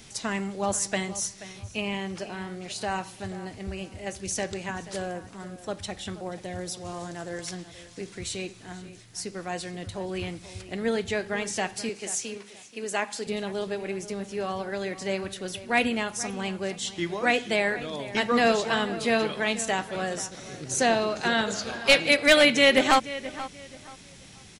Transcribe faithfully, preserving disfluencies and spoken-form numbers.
time well spent, and um, your staff, and, and we, as we said, we had the um, flood protection board there as well, and others, and we appreciate um, Supervisor Natoli and, and really Joe Grindstaff too, because he he was actually doing a little bit what he was doing with you all earlier today, which was writing out some language right there. No, uh, no um, Joe Grindstaff was. So um, it, it really did help.